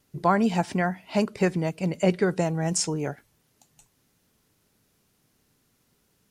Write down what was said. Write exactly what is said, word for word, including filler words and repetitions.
Barney Hefner, Hank Pivnik, and Edgar Van Rensselaer.